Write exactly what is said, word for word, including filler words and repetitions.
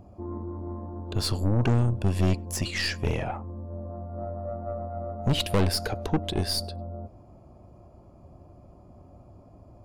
Das Ruder bewegt sich schwer. Nicht, weil es kaputt ist,